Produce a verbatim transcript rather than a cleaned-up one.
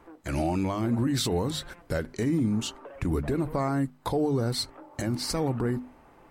an online resource that aims to identify, coalesce, and celebrate